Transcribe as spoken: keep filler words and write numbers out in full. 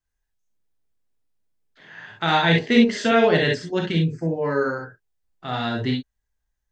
Uh, I think so, and it's looking for, uh, the